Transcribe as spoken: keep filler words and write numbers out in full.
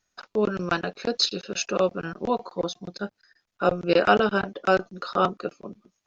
Ohne meiner kürzlich verstorbenen Urgroßmutter haben wir allerhand alten Kram gefunden.